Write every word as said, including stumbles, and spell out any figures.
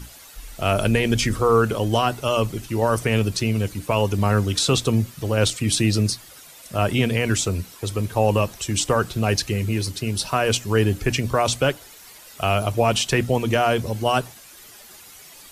Uh, a name that you've heard a lot of if you are a fan of the team and if you followed the minor league system the last few seasons. Uh, Ian Anderson has been called up to start tonight's game. He is the team's highest-rated pitching prospect. Uh, I've watched tape on the guy a lot.